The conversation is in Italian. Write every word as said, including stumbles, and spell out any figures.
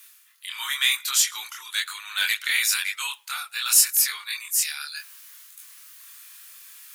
Il movimento si conclude con una ripresa ridotta della sezione iniziale.